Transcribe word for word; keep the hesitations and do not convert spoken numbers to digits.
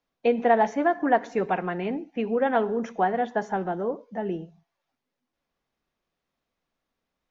Entre la seva col·lecció permanent figuren alguns quadres de Salvador Dalí.